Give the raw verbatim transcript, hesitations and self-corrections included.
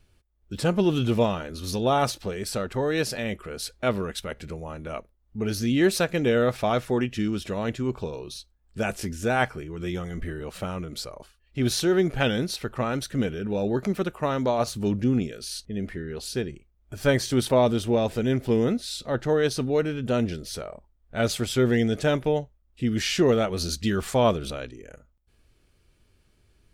The Temple of the Divines was the last place Sartorius Ancrus ever expected to wind up, but as the year Second Era five forty-two was drawing to a close, that's exactly where the young Imperial found himself. He was serving penance for crimes committed while working for the crime boss Vodunius in Imperial City. Thanks to his father's wealth and influence, Artorius avoided a dungeon cell. As for serving in the temple, he was sure that was his dear father's idea.